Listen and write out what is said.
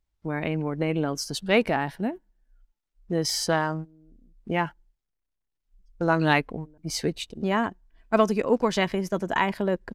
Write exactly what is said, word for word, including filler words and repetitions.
maar één woord Nederlands te spreken eigenlijk. Dus uh, ja, belangrijk om die switch te maken. Ja, maar wat ik je ook hoor zeggen is dat het eigenlijk